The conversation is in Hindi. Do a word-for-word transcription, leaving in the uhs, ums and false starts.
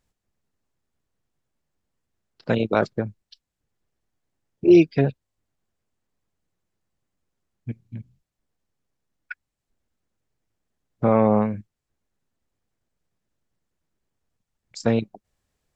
कई बार क्या। ठीक है। हम्म, हाँ। सही।